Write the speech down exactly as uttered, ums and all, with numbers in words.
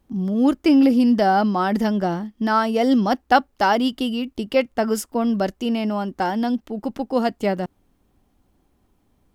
ಮೂರ್ ತಿಂಗ್ಳ್ ಹಿಂದ ಮಾಡ್ದ್ಹಂಗ ನಾ ಯಲ್ಲ್ ಮತ್ ತಪ್ ತಾರೀಕಿಗಿ ಟಿಕೆಟ್ ತಗಸ್ಕೊಂಡ್ ಬರ್ತೀನೇನೊ ಅಂತ ನಂಗ್ ಪುಕುಪುಕು ಹತ್ಯಾದ.